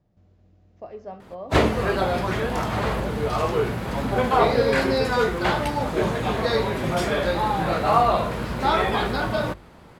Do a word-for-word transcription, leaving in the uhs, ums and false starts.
For example,